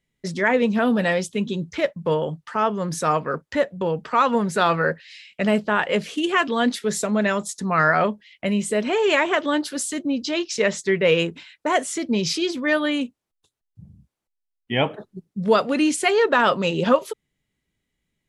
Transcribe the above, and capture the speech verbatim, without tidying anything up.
was driving home and I was thinking pit bull, problem solver, pit bull, problem solver. And I thought if he had lunch with someone else tomorrow and he said, hey, I had lunch with Sydney Jakes yesterday. That's Sydney. She's really. Yep. What would he say about me? Hopefully